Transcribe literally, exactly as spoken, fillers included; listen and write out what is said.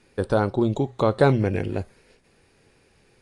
Ketään kuin kukkaa kämmenellä.